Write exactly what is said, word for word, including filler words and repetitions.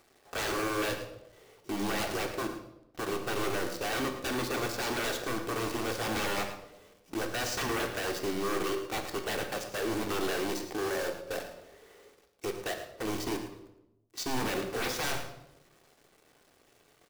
ja, ja kulttuuriperinnön säilyttämisellä, saamelaiskulttuurin siinä samalla. Ja tässä luetaisiin juuri kaksi kärpästä yhdellä iskulla, että, että olisi suuren osa